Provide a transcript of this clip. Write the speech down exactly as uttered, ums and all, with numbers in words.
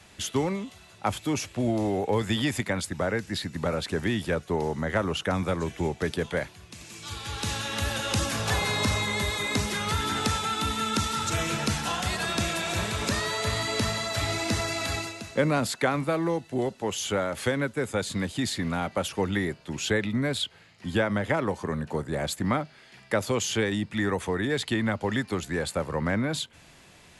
αυτούς που οδηγήθηκαν στην παραίτηση την Παρασκευή για το μεγάλο σκάνδαλο του ΟΠΕΚΕΠΕ. Ένα σκάνδαλο που όπως φαίνεται θα συνεχίσει να απασχολεί τους Έλληνες για μεγάλο χρονικό διάστημα, καθώς οι πληροφορίες και είναι απολύτως διασταυρωμένες